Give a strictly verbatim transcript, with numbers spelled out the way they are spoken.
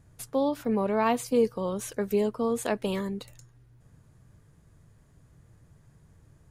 Accessible for motorized vehicles or vehicles are banned.